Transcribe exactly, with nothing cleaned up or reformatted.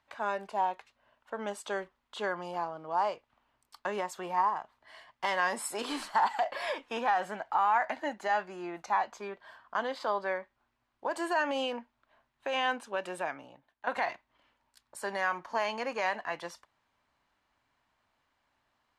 contact for Mister Jeremy Allen White? Oh, yes, we have. And I see that he has an R and a W tattooed on his shoulder. What does that mean? Fans, what does that mean? Okay, so now I'm playing it again. I just...